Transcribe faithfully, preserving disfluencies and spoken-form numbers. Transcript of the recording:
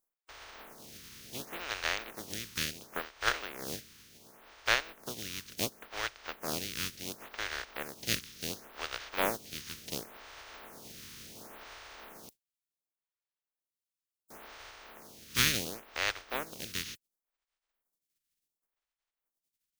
Even an angry wind from earlier, then the leads look towards the body of the intruder and attach this with a small piece of tape. Finally, add one additional